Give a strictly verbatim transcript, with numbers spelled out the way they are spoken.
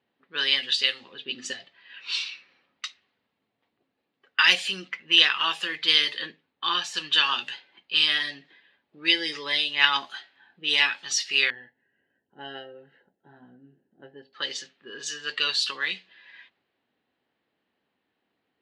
really understand what was being said. I think the author did an awesome job in really laying out the atmosphere of um, of this place. This is a ghost story.